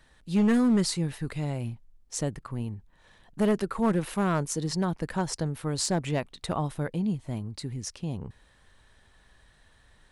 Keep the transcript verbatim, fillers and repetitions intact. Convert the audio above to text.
"You know, Monsieur Fouquet," said the queen, "that at the court of France it is not the custom for a subject to offer anything to his king."